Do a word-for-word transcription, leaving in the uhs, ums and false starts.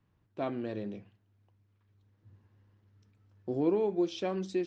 Tam Meren'i. غروب الشمس